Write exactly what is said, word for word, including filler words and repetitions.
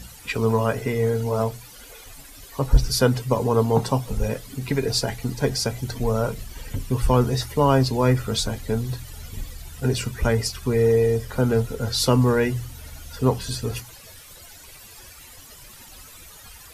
which on the right here as well. If I press the centre button when I'm on top of it, and give it a second, it takes a second to work, you'll find this flies away for a second and it's replaced with kind of a summary synopsis of the